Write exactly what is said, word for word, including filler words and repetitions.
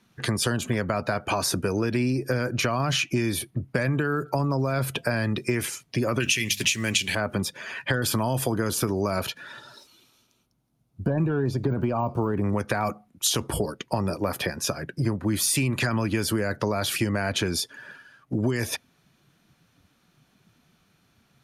concerns me about that possibility, uh, Josh, is Bender on the left, and if the other change that you mentioned happens, Harrison Awful goes to the left. Bender is going to be operating without support on that left-hand side. You know, we've seen Kamil Jezwiak the last few matches with